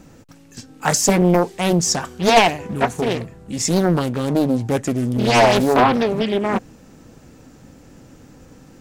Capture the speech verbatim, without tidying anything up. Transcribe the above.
I said no answer. Yeah, no that's problem. It. You see, even my Ghanaian is better than you. Yeah, it's sounding really nice.